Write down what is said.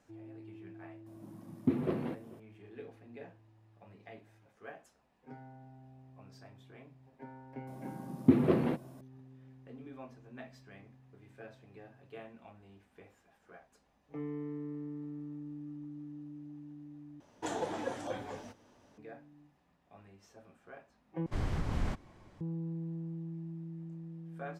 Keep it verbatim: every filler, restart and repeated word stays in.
Okay, that gives you an A. Then you use your little finger on the eighth fret on the same string. Then you move on to the next string with your first finger again on the fifth fret. Finger on the seventh fret. First